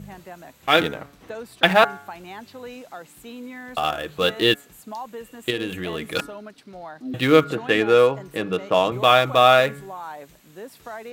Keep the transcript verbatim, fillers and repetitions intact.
pandemic. You know, those struggling financially are seniors, uh, but kids, it small businesses, it is really good. So much more. I do have to say though, in the song "By and By," this Friday.